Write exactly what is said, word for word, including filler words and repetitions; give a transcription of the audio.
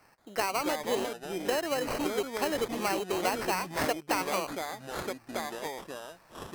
गावामध्ये दरवर्षी विठ्ठल रुक्माई देवाचा सप्ताह